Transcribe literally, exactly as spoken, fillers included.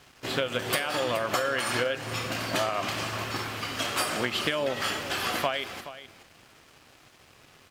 So the cattle are very good. Um, we still fight.